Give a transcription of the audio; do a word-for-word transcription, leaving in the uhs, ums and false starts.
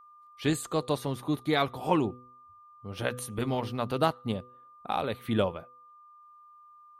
Wszystko to są skutki alkoholu. Rzec by można dodatnie, ale chwilowe.